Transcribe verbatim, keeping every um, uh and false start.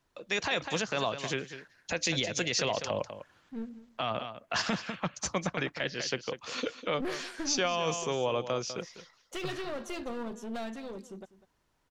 那个他也不是很老，就是他这演自己是老头。嗯啊，从那里开始是狗，笑死我了当时。这个这个我这个我知道，这个我知道。